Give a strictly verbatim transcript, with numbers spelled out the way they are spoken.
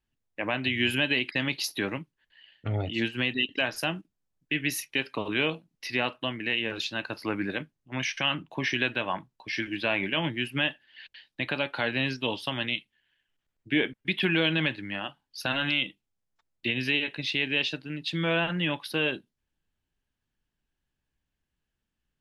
Ya ben de yüzme de eklemek istiyorum. Evet. Yüzmeyi de eklersem bir bisiklet kalıyor. Triatlon bile yarışına katılabilirim. Ama şu an koşuyla devam. Koşu güzel geliyor ama yüzme ne kadar Karadeniz'de olsam hani bir, bir türlü öğrenemedim ya. Sen hani denize yakın şehirde yaşadığın için mi öğrendin yoksa